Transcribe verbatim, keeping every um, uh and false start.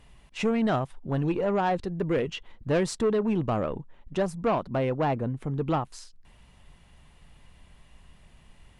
Sure enough, when we arrived at the bridge, there stood a wheelbarrow, just brought by a wagon from the bluffs.